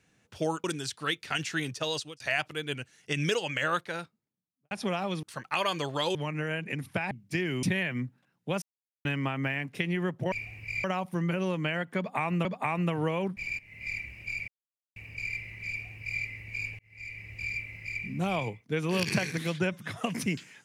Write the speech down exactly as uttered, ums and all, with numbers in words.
port in this great country and tell us what's happening in, in middle America. That's what I was from out on the road wondering. In fact, dude, Tim, what's in my man? Can you report out from middle America on the on the road? No, there's a little technical difficulty.